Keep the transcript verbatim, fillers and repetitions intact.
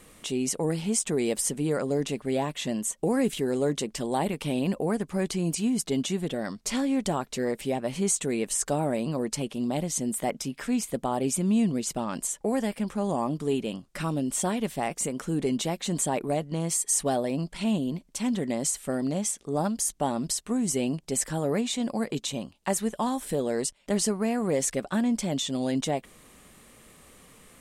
or a history of severe allergic reactions, or if you're allergic to lidocaine or the proteins used in Juvederm. Tell your doctor if you have a history of scarring or taking medicines that decrease the body's immune response or that can prolong bleeding. Common side effects include injection site redness, swelling, pain, tenderness, firmness, lumps, bumps, bruising, discoloration, or itching. As with all fillers, there's a rare risk of unintentional injection.